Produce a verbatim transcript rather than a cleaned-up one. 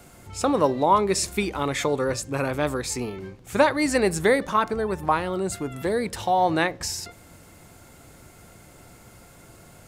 Some of the longest feet on a shoulder that I've ever seen. For that reason, it's very popular with violinists with very tall necks